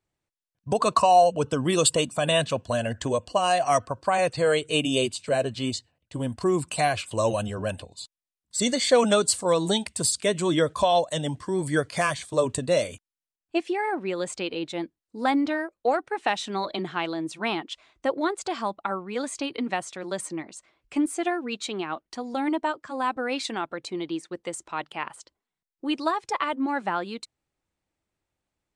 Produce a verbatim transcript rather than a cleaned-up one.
Book a call with the Real Estate Financial Planner to apply our proprietary eighty-eight strategies to improve cash flow on your rentals. See the show notes for a link to schedule your call and improve your cash flow today. If you're a real estate agent, lender, or professional in Highlands Ranch that wants to help our real estate investor listeners, consider reaching out to learn about collaboration opportunities with this podcast. We'd love to add more value to